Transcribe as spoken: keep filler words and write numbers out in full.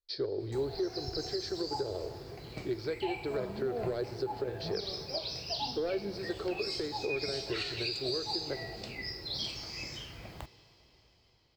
Show, you'll hear from Patricia Robideau, the Executive Director of Horizons of Friendship. Horizons is a Cobourg-based organization that has worked in